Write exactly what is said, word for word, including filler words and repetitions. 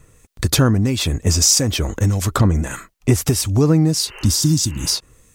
Determination is essential in overcoming them. It's this willingness, decisiveness,